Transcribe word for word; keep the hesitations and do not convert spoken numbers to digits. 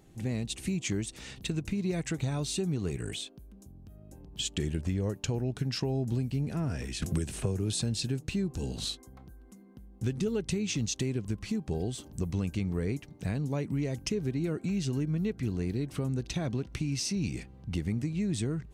advanced features to the pediatric house simulators. State-of-the-art total control blinking eyes with photosensitive pupils. The dilatation state of the pupils, the blinking rate, and light reactivity are easily manipulated from the tablet P C, giving the user